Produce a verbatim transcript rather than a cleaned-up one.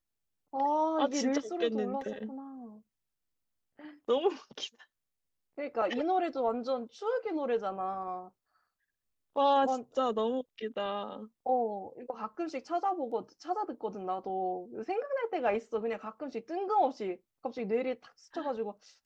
아, 아, 이게 진짜 릴스로 웃겼는데. 돌랐었구나. 너무 웃기다. 그러니까 이 노래도 완전 추억의 노래잖아. 와, 완, 진짜 너무 웃기다. 어, 이거 가끔씩 찾아보고, 찾아 듣거든, 나도. 생각날 때가 있어. 그냥 가끔씩 뜬금없이. 갑자기 뇌리에 탁 스쳐가지고.